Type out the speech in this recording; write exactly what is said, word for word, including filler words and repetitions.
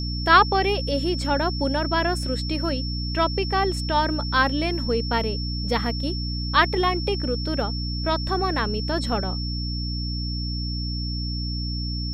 ତା'ପରେ ଏହି ଝଡ଼ ପୁନର୍ବାର ସୃଷ୍ଟି ହୋଇ ଟ୍ରପିକାଲ୍ ଷ୍ଟର୍ମ ଆର୍ଲେନ୍ ହୋଇପାରେ, ଯାହାକି ଆଟଲାଣ୍ଟିକ୍ ଋତୁର ପ୍ରଥମ ନାମିତ ଝଡ଼ ।